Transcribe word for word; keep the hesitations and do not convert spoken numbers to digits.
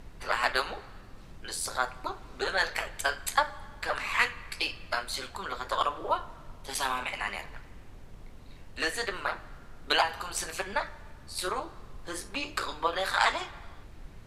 تبع دمو نسخاتنا بملكة تطب كم حقي أمثلكم لغة تقربوا تسامع معنا نيرنا لذا دما بلعتكم سنفرنا سرو هزبي قبل يخالي